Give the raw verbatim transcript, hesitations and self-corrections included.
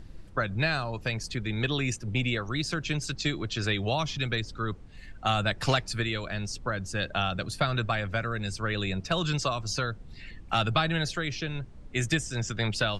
spread now thanks to the Middle East Media Research Institute, which is a Washington-based group uh, that collects video and spreads it, uh, that was founded by a veteran Israeli intelligence officer. Uh, the Biden administration is distancing themselves